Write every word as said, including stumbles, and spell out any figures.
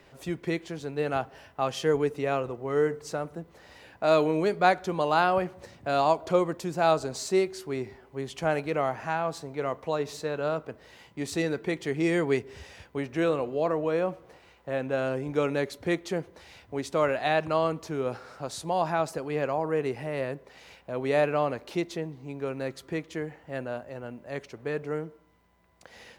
A few pictures, and then I, I'll share with you out of the Word something. Uh, when we went back to Malawi, uh, October two thousand six, we, we was trying to get our house and get our place set up. And you see in the picture here, we, we was drilling a water well. And uh, you can go to the next picture. We started adding on to a, a small house that we had already had. Uh, we added on a kitchen. You can go to the next picture, and, a, and an extra bedroom.